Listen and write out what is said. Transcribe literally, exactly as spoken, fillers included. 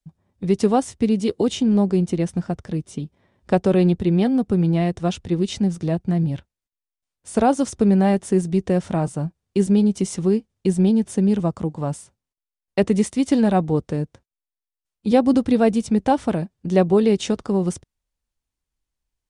Ведь у вас впереди очень много интересных открытий, которые непременно поменяют ваш привычный взгляд на мир. Сразу вспоминается избитая фраза «Изменитесь вы, изменится мир вокруг вас». Это действительно работает. Я буду приводить метафоры для более четкого восприятия.